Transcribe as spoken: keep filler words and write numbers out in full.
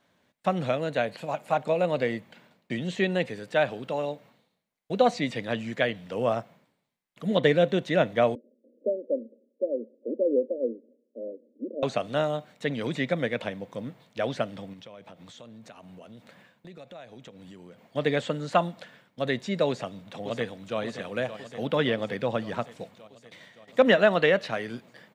分享咧，就係發發覺咧，我哋短宣咧，其實真係好多好多事情係預計唔到啊！咁我哋咧都只能夠相信，即係好多嘢都係誒倚靠神啦。正如好似今日嘅題目咁，有神同在，憑信站穩，呢個都係好重要嘅。我哋嘅信心，我哋知道神同我哋同在嘅時候咧，好多嘢我哋都可以克服。今日咧，我哋一齊